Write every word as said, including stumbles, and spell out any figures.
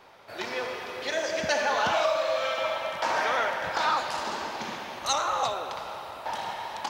Leave me alone. Get, it, get the hell out. Sure. Ow. Oh.